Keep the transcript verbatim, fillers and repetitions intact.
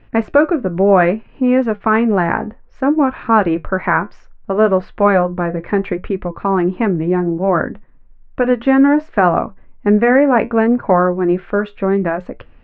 I spoke of the boy. He is a fine lad, somewhat haughty perhaps, a little spoiled by the country people calling him the young lord, but a generous fellow, and very like Glencore when he first joined us at